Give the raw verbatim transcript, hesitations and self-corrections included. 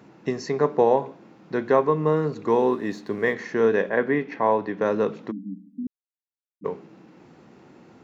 In Singapore, the government's goal is to make sure that every child develops to be full potential.